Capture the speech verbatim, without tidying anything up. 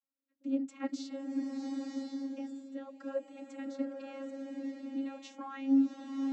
The intention is still good. The intention is, you know, trying